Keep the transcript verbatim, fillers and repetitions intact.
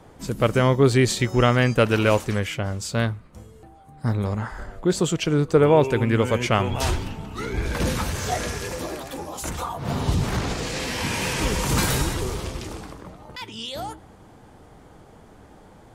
Se partiamo così sicuramente ha delle ottime chance, eh. Allora, questo succede tutte le volte, quindi lo facciamo.